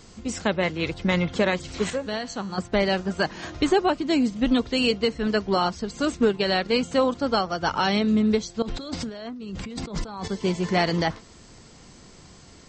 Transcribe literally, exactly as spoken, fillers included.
Biz xəbərləyirik. Mən Ülkər Akif qızı və Şahnaz Bəylər qızı. Bizə Bakıda yüz bir nöqtə yeddi F M-də qulaq asırsınız. Bölgələrdə isə orta dalğada A M min beş yüz otuz və min iki yüz doxsan altı tezliklərində.